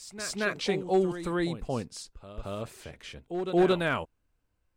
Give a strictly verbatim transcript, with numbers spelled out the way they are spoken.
Snatching, Snatching all, all three, three points. points. Perfection. Order now. Order now.